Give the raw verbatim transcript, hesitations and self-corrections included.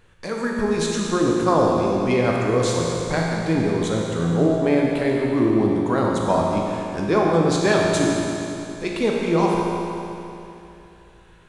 Every police trooper in the colony will be after us like a pack of dingoes after an old man kangaroo in the grounds boggy, and they'll run us down too. They can't be off it.